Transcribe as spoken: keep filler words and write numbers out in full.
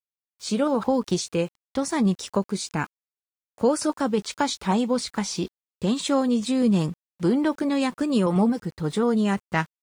城を放棄して、土佐に帰国した。高祖壁近し大母しかし、天正にじゅうねん、文禄の役に赴く途上にあった、